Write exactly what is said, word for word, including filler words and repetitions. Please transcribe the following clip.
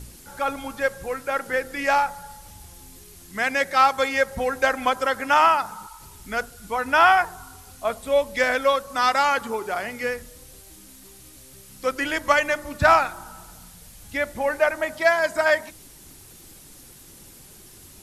कल मुझे फोल्डर भेज दिया, मैंने कहा भाई ये फोल्डर मत रखना, न वरना अशोक गहलोत नाराज हो जाएंगे। तो दिलीप भाई ने पूछा कि फोल्डर में क्या ऐसा है कि